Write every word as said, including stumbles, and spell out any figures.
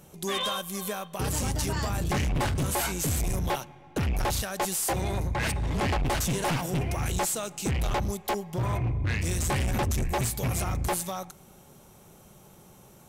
Doida vive a base de baile, dança em cima da caixa de som. Tira a roupa, isso aqui tá muito bom. Resenha de gostosa com os vagabundos.